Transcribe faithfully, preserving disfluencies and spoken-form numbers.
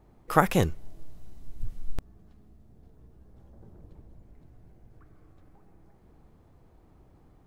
Cracking.